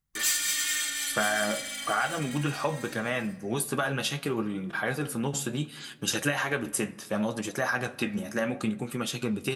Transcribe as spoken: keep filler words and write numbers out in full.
ف... فعدم وجود الحب كمان وسط بقى المشاكل والحاجات اللي في النص دي، مش هتلاقي حاجه بتسد. فاهم قصدي؟ مش هتلاقي حاجه بتبني، هتلاقي ممكن يكون في مشاكل